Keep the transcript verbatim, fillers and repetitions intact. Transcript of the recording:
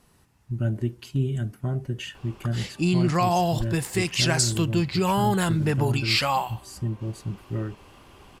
این راه به فکر است و دو جانم ببری شاه.